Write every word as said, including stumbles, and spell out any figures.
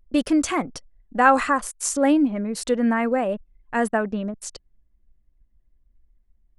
Be content, thou hast slain him who stood in thy way, as thou deemedst.